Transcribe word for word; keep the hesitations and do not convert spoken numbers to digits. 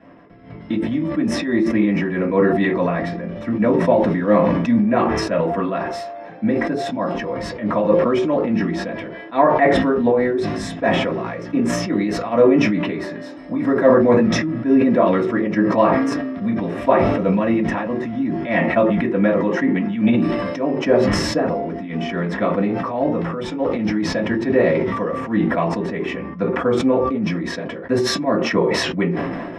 If you've been seriously injured in a motor vehicle accident through no fault of your own, do not settle for less. Make the smart choice and call the Personal Injury Center. Our expert lawyers specialize in serious auto injury cases. We've recovered more than two billion dollars for injured clients. We will fight for the money entitled to you and help you get the medical treatment you need. Don't just settle with the insurance company. Call the Personal Injury Center today for a free consultation. The Personal Injury Center. The smart choice when